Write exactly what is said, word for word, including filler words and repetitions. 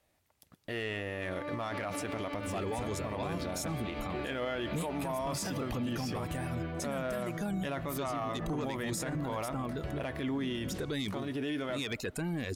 E... ma grazie per la pazienza. Valoir vos avoirs sans vous les prendre. E noi eri commossi tantissimo. Eh, e la cosa commovente ancora era che lui, quando gli chiedevi dove